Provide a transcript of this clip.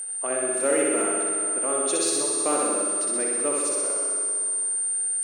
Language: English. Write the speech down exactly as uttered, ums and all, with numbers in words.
I am very bad, but I'm just not bad enough to make love to her.